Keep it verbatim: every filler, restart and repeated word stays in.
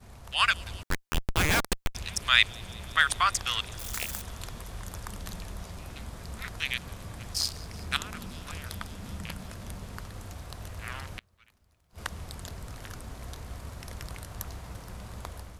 One of them. I have to. It's my, my responsibility. It's not a player.